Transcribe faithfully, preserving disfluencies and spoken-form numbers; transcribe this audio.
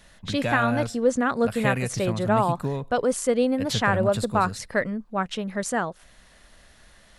She found that he was not looking at the stage at all, but was sitting in the shadow of the box curtain, watching herself.